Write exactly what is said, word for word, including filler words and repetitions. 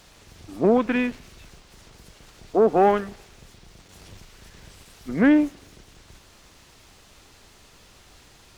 мудрість, огонь. Ми